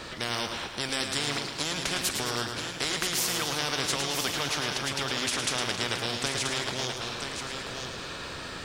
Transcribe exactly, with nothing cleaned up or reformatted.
Now, in that game in Pittsburgh, A B C will have it. It's all over the country at three thirty Eastern Time. Again, if all things are equal,